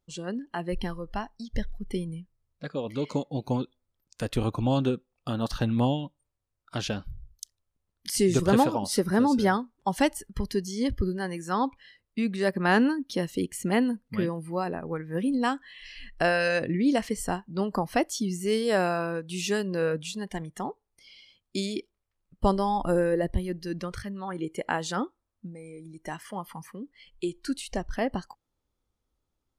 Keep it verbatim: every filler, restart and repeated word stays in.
jeûne avec un repas hyper protéiné. D'accord, donc on, on, tu recommandes un entraînement à jeun. C'est de vraiment, préférence. C'est vraiment ça, c'est... bien. En fait, pour te dire, pour donner un exemple, Hugh Jackman, qui a fait X-Men, que l'on ouais. voit à la Wolverine là, euh, lui, il a fait ça. Donc en fait, il faisait euh, du jeûne, euh, du jeûne intermittent, et pendant euh, la période de, d'entraînement, il était à jeun, mais il était à fond, à fond, à fond, et tout de suite après, par contre,